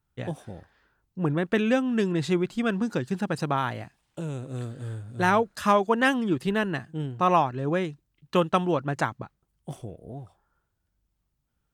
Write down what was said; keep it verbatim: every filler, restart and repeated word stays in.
โอ้โหเหมือนมันเป็นเรื่องนึงในชีวิตที่มันเพิ่งเกิดขึ้นสบายๆอ่ะเออๆๆแล้วเขาก็นั่งอยู่ที่นั่นน่ะตลอดเลยเว้ยจนตำรวจมาจับอ่ะโอ้โห